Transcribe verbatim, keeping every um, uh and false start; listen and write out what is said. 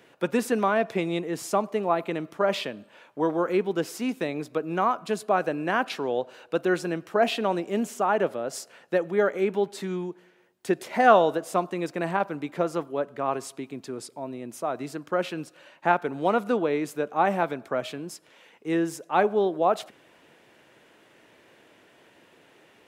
But this, in my opinion, is something like an impression, where we're able to see things, but not just by the natural, but there's an impression on the inside of us that we are able to, to tell that something is going to happen because of what God is speaking to us on the inside. These impressions happen. One of the ways that I have impressions is I will watch